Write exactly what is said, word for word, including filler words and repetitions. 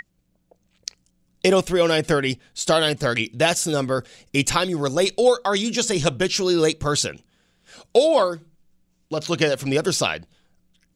eight oh three oh nine thirty, star nine thirty. That's the number. A time you were late, or are you just a habitually late person? Or, let's look at it from the other side.